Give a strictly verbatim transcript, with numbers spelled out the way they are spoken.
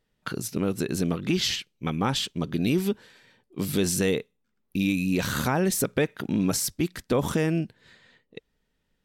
זאת אומרת, זה, זה מרגיש ממש מגניב, וזה יכל לספק מספיק תוכן